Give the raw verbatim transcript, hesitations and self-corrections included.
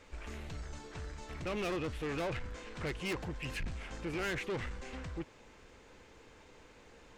Там народ обсуждал, какие купить. Ты знаешь, что